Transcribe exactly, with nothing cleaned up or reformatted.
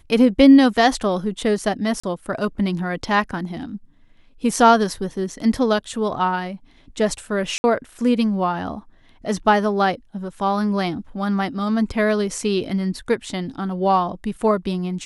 It had been no Vestal who chose that missile for opening her attack on him. He saw this with his intellectual eye, just for a short, fleeting while, as by the light of a falling lamp one might momentarily see an inscription on a wall before being